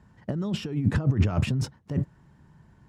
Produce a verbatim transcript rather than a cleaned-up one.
and they'll show you coverage options that